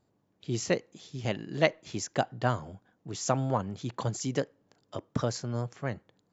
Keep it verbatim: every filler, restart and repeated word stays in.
He said he had let his guard down with someone he considered a personal friend